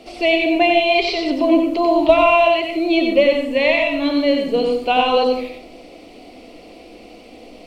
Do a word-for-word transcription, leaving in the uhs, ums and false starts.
Сей миші збунтувались, ніде зерна не зосталось.